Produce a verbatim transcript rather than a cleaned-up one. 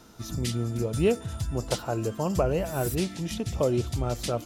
بیست میلیون ریالی متخلفان برای عرضه گوشت تاریخ مصرف